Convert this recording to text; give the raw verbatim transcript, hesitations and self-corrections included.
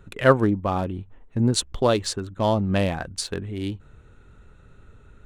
"Everybody in this place has gone mad," said he.